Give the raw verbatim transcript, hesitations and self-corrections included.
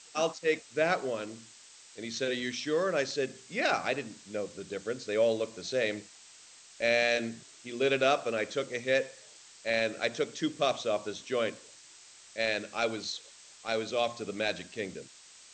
I'll take that one. And he said, are you sure? And I said, yeah, I didn't know the difference. They all looked the same. And he lit it up and I took a hit and I took two puffs off this joint and I was, I was off to the Magic Kingdom.